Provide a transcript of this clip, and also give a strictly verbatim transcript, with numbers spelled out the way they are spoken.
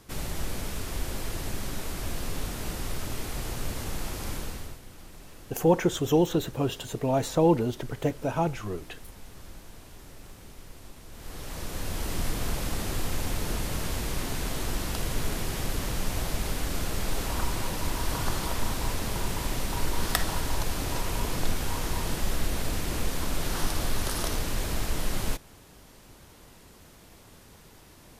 The fortress was also supposed to supply soldiers to protect the Hajj route.